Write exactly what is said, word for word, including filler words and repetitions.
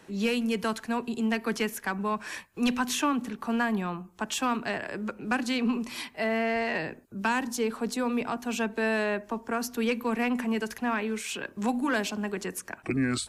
jej nie dotknął i innego dziecka, bo nie patrzyłam tylko na nią. Patrzyłam e, bardziej, e, bardziej chodziło mi o to, żeby po prostu jego ręka nie dotknęła już w ogóle żadnego dziecka. To nie jest